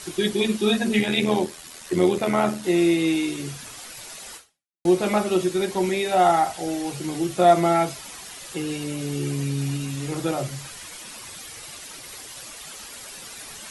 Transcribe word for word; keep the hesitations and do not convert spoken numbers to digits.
Tú, tú, tú dices si yo digo que me gusta más, eh, me gusta más los sitios de comida o si me gusta más eh, los restaurantes.